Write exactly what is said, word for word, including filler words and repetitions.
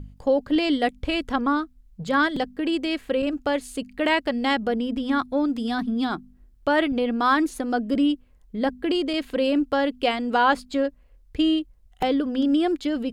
खोखले लट्ठे थमां जां लकड़ी दे फ्रेम पर सिक्कड़ै कन्नै बनी दियां होंदियां हियां, पर निर्माण समग्गरी लकड़ी दे फ्रेम पर कैनवास च, फ्ही एल्युमीनियम च विकसत होई।